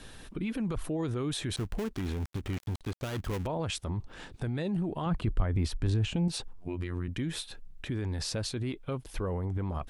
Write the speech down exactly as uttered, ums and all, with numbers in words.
But even before those who support these institutions decide to abolish them, the men who occupy these positions will be reduced to the necessity of throwing them up.